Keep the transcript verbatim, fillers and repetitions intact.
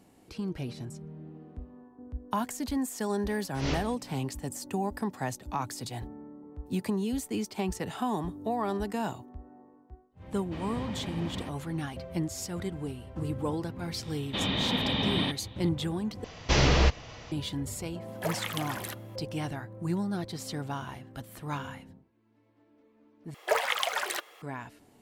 teen patients. Oxygen cylinders are metal tanks that store compressed oxygen. You can use these tanks at home or on the go. The world changed overnight, and so did we. We rolled up our sleeves, shifted gears, and joined the nation safe and strong. Together, we will not just survive, but thrive. Graph.